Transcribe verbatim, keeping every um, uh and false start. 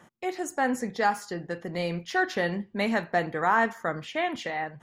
It has been suggested that the name Churchin may have been derived from Shanshan,